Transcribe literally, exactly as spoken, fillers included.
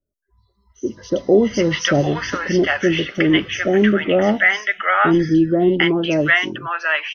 It also established the connection between expand the graph and the randomization.